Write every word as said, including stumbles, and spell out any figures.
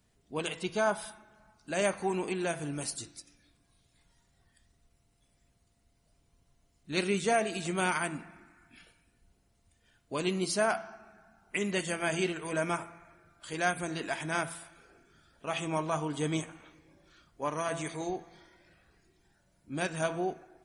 والاعتكاف لا يكون إلا في المسجد. للرجال إجماعا وللنساء عند جماهير العلماء خلافا للأحناف رحم الله الجميع، والراجح مذهب